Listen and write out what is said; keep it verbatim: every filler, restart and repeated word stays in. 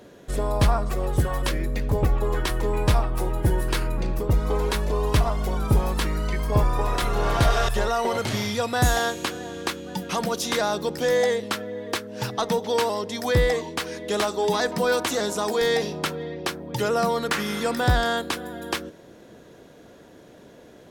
Girl, I wanna be your man. How much I go pay? I go go all the way. Girl, I go wipe all your tears away. Girl, I wanna be your man.